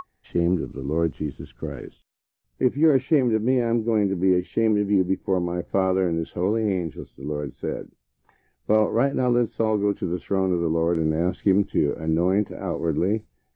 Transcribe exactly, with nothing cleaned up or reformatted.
ashamed of the Lord Jesus Christ. If you're ashamed of me, I'm going to be ashamed of you before my Father and his holy angels, the Lord said. Well, right now let's all go to the throne of the Lord and ask him to anoint outwardly